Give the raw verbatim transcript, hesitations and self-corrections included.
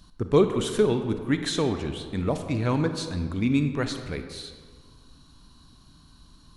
The boat was filled with Greek soldiers in lofty helmets and gleaming breastplates.